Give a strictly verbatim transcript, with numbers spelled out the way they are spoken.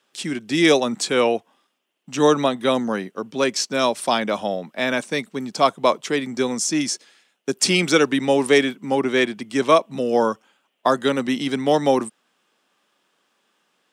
execute a deal until Jordan Montgomery or Blake Snell find a home. And I think when you talk about trading Dylan Cease, the teams that are be motivated motivated to give up more are going to be even more motivated